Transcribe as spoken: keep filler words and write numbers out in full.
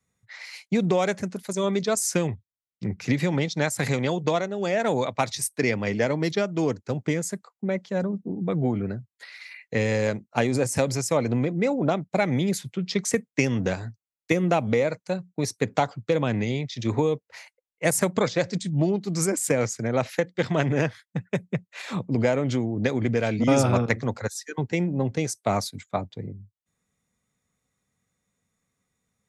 E o Dória tentando fazer uma mediação. Incrivelmente, nessa reunião, o Dória não era a parte extrema, ele era o mediador. Então, pensa como é que era o, o bagulho, né? É, aí o Zé Selby disse assim, olha, para mim isso tudo tinha que ser tenda. Tenda aberta, com espetáculo permanente, de rua. Esse é o projeto de mundo do Zé Celso, né? La Fête Permanente, o lugar onde o, né, o liberalismo, ah. a tecnocracia não tem, não tem espaço, de fato, aí.